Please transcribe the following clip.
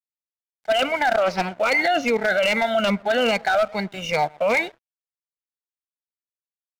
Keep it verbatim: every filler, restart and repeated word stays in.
Farem un arròs amb guatlles i ho regarem amb una ampolla de cava contijoc, oi?